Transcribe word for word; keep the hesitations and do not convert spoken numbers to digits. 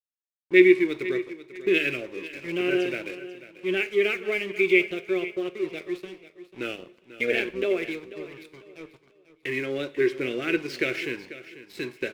Maybe if you went to Brooklyn and all those guys. You're not That's a, about it. You're not, you're not running P J Tucker off floppy, is that what you're saying? No. no. You would have no idea what they were. And you know what? There's been a lot of discussion since that